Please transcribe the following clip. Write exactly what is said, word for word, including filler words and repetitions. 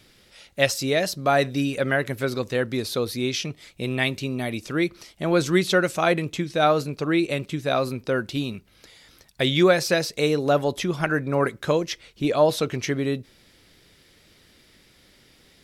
S T S by the American Physical Therapy Association in nineteen ninety-three and was recertified in two thousand three and two thousand thirteen. A U S S A Level two hundred Nordic coach, he also contributed